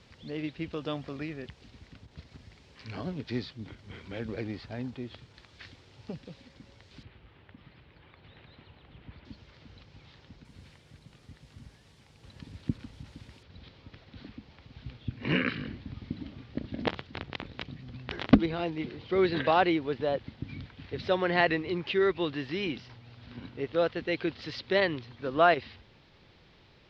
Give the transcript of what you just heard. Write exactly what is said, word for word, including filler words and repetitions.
Maybe people don't believe it. No, it is made by the scientists. Behind the frozen body was that if someone had an incurable disease, they thought that they could suspend the life